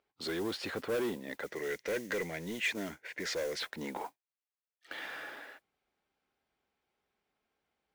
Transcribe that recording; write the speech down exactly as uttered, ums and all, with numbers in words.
за его стихотворение, которое так гармонично вписалось в книгу.